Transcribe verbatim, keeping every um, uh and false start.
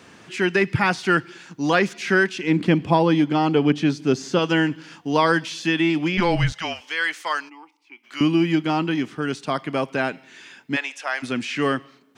They pastor Life Church in Kampala, Uganda, which is the southern large city. We always go very far north to Gulu, Uganda. You've heard us talk about that many times, I'm sure.